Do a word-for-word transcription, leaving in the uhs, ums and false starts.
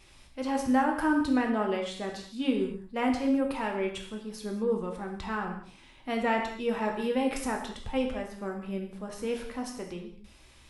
It has now come to my knowledge that you lent him your carriage for his removal from town, and that you have even accepted papers from him for safe custody.